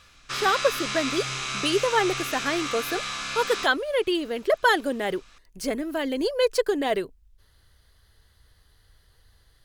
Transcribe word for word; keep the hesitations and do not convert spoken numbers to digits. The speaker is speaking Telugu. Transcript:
షాపు సిబ్బంది బీదవాళ్ళకు సహాయం కోసం ఒక కమ్యూనిటీ ఈవెంట్లో పాల్గొన్నారు, జనం వాళ్ళని మెచ్చుకున్నారు.